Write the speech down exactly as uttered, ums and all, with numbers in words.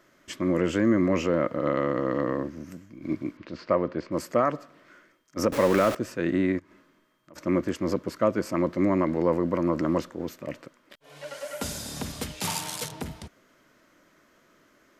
В режимі може е, ставитись на старт, заправлятися і автоматично запускатись. Саме тому вона була вибрана для морського старту.